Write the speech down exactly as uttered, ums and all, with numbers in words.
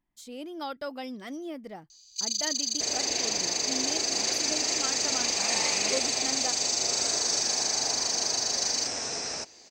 Sharing ಆಟೋಗಳ್ ನನ್ ಎದ್ರ ಅಡ್ಡಾದಿಡ್ಡಿ cut ಹೊಡ್ದು ಇನ್ನೇನ್ ಆಕ್ಸಿಡೆಂಟ್ ಮಾಡ್ತಾವ ಅಂತ ಭಯಗೋಗಿತ್ ನಂಗ.